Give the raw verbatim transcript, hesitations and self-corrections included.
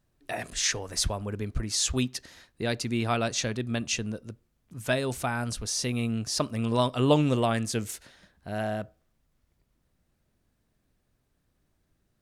I'm sure this one would have been pretty sweet. The I T V highlights show did mention that the Vale fans were singing something along, along the lines of... Uh,